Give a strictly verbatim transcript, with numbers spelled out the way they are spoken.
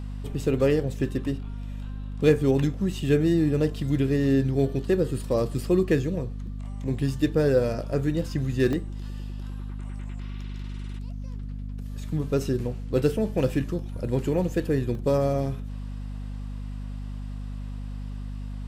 Spécial barrière, on se fait T P. Bref, alors du coup, si jamais il y en a qui voudraient nous rencontrer, bah ce sera, ce sera l'occasion. Donc n'hésitez pas à, à venir si vous y allez. Est-ce qu'on peut passer? Non. Bah de toute façon, on a fait le tour. Adventureland, en fait, ouais, ils ont pas...